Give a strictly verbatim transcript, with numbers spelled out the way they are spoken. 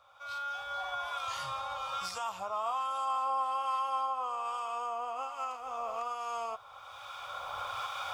زهرا